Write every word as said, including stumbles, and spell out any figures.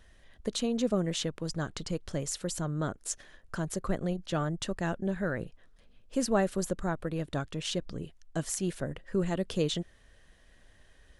The change of ownership was not to take place for some months. Consequently, John took out in a hurry. His wife was the property of Doctor Shipley, of Seaford, who had occasion